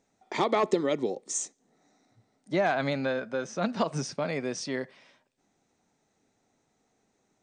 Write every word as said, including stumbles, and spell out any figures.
How about them Red Wolves? Yeah, I mean, the, the Sun Belt is funny this year.